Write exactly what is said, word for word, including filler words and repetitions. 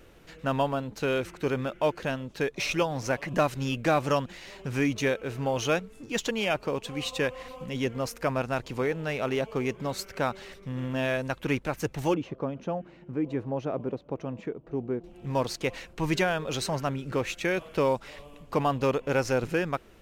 Na moment, w którym okręt Ślązak, dawniej Gawron, wyjdzie w morze. Jeszcze nie jako oczywiście jednostka marynarki wojennej, ale jako jednostka, na której prace powoli się kończą, wyjdzie w morze, aby rozpocząć próby morskie. Powiedziałem, że są z nami goście. To komandor rezerwy